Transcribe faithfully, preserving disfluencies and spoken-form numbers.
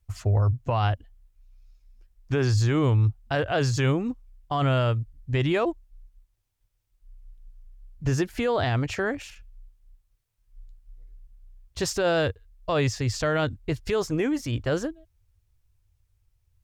before, but the zoom, a, a zoom on a video, does it feel amateurish? Just a, oh, so you start on, it feels newsy, doesn't it?